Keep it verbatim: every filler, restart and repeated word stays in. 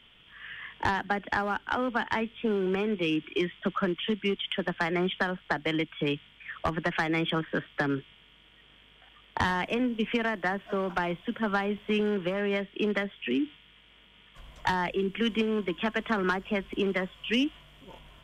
Uh, but our overarching mandate is to contribute to the financial stability of the financial system. Uh, N B FIRA does so by supervising various industries, uh, including the capital markets industry,